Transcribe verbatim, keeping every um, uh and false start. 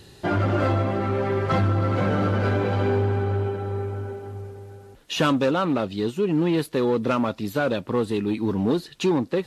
Șambelan la Viezuri nu este o dramatizare a prozei lui Urmuz, ci un text